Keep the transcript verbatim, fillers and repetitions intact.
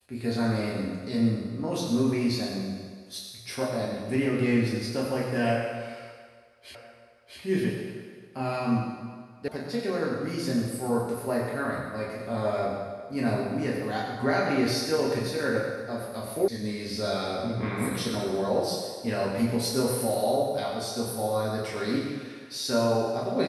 Because, I mean, in most movies and, and video games and stuff like that, excuse me, um, there's a particular reason for the flight current. Like, uh, you know, we have gra gravity is still considered a, a, a force in these uh, mm-hmm. fictional worlds. You know, people still fall, apples still fall out of the tree. So I've always